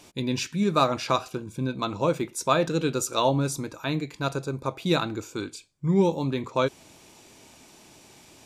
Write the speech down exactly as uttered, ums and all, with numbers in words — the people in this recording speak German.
In den Spielwarenschachteln findet man häufig zwei Drittel des Raumes mit eingeknattertem Papier angefüllt, nur um den Käufer